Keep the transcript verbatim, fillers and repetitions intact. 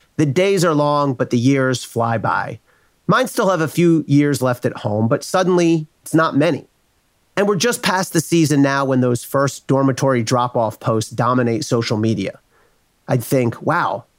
The days are long, but the years fly by. Mine still have a few years left at home, but suddenly it's not many. And we're just past the season now when those first dormitory drop-off posts dominate social media. I'd think, wow,